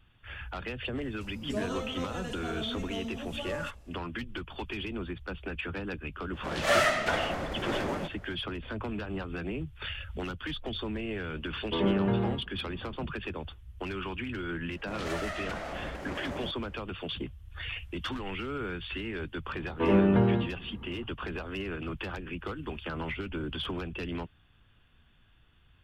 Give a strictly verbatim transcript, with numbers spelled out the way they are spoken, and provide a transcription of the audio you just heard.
a réaffirmé les objectifs de la loi climat de sobriété foncière dans le but de protéger nos espaces naturels, agricoles ou forestiers. Ce qu'il faut savoir, c'est que sur les cinquante dernières années, on a plus consommé de foncier en France que sur les cinq cents précédentes. On est aujourd'hui le, l'État européen le plus consommateur de foncier. Et tout l'enjeu, c'est de préserver notre biodiversité, de préserver nos terres agricoles. Donc il y a un enjeu de, de souveraineté alimentaire.